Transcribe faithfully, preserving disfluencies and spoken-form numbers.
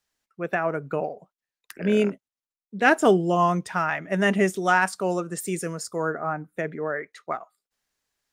without a goal. I yeah. mean, that's a long time. And then his last goal of the season was scored on February twelfth.